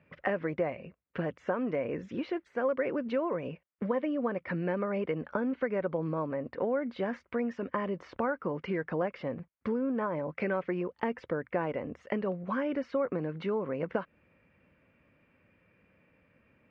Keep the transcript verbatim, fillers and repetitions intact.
every day, but some days you should celebrate with jewelry. Whether you want to commemorate an unforgettable moment or just bring some added sparkle to your collection, Blue Nile can offer you expert guidance and a wide assortment of jewelry of the